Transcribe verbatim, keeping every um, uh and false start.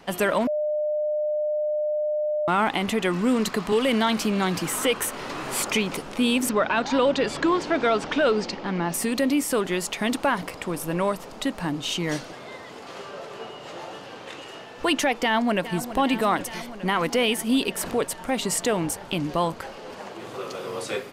as their own. Entered a ruined Kabul in nineteen ninety-six. Street thieves were outlawed, schools for girls closed, and Massoud and his soldiers turned back towards the north to Panjshir. We tracked down one of his bodyguards. Nowadays, he exports precious stones in bulk.